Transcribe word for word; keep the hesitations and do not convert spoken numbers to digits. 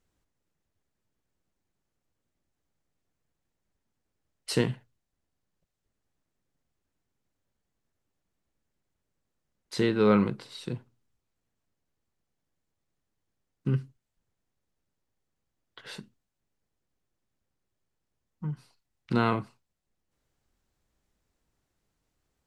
Sí, sí, totalmente, sí. Mm, sí, mm. No,